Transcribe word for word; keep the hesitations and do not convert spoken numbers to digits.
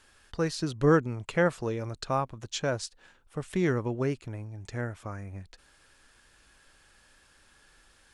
placed his burden carefully on the top of the chest for fear of awakening and terrifying it.